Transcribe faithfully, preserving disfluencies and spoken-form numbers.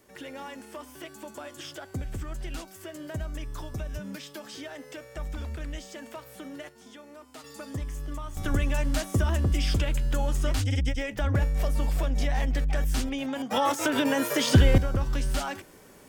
Klinge einfach sick, wobei die Stadt mit Fruity Loops in einer Mikrowelle mischt. Doch hier ein Tipp, dafür bin ich einfach zu nett. Junge, pack beim nächsten Mastering ein Messer in die Steckdose. Jeder Rap-Versuch von dir endet als Meme in Bronze. Du nennst dich Rede, doch ich sag